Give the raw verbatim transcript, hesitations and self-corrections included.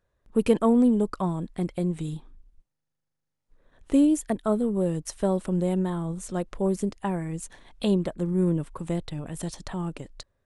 We can only look on and envy." These and other words fell from their mouths like poisoned arrows aimed at the ruin of Corvetto as at a target.